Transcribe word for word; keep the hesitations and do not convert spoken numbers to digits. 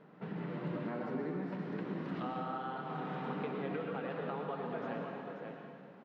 Kenal sendiri mas? Uh, mungkin Edo kalian terutama baru bahasa